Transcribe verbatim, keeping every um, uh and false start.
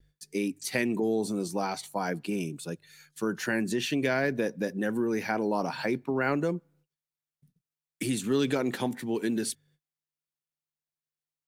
eight, ten goals in his last five games. Like for a transition guy that that never really had a lot of hype around him, he's really gotten comfortable in this.